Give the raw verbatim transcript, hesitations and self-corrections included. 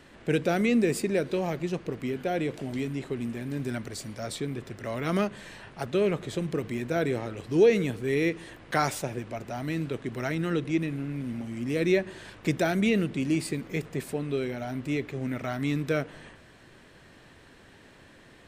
pero también decirle a todos aquellos propietarios, como bien dijo el intendente en la presentación de este programa, a todos los que son propietarios, a los dueños de casas, departamentos, que por ahí no lo tienen en una inmobiliaria, que también utilicen este fondo de garantía, que es una herramienta